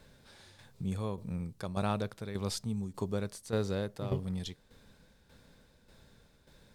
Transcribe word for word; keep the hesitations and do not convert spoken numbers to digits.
mýho kamaráda, který vlastní můj koberec tečka cé zet a oni říkají,